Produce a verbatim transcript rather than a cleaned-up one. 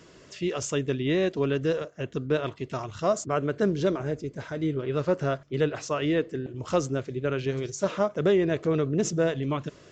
في الصيدليات ولدى أطباء القطاع الخاص. بعد ما تم جمع هذه التحاليل وإضافتها إلى الإحصائيات المخزنة في الإدارة الجهوية للصحة، تبين كونه بالنسبة لمعتمد